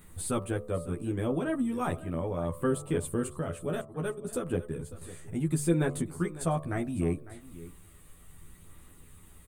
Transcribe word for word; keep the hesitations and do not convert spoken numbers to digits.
subject of the email, whatever you like, you know, uh, first kiss, first crush, whatever, whatever the subject is. And you can send that to Creek Talk ninety-eight